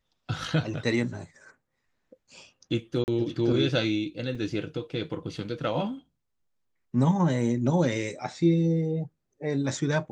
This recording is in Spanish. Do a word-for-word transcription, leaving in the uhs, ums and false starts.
Al interior no es. ¿Y tú, tú vives Estoy, ahí en el desierto que por cuestión de trabajo? no, eh, no, eh, así es en la ciudad.